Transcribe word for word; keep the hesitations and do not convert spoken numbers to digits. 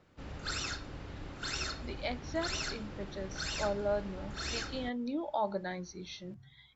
The exact impetus for learner seeking a new organization